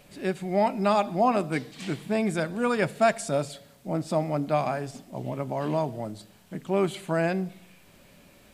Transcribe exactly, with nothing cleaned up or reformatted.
if one, not one of the, the things that really affects us when someone dies, or one of our loved ones. A close friend,